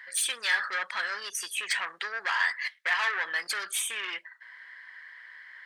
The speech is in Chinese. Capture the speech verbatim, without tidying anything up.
去年和朋友一起去成都玩，然后我们就去